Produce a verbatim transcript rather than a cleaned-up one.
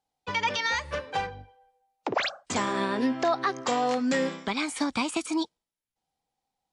いただきます。ちゃんとあこむバランスを大切に。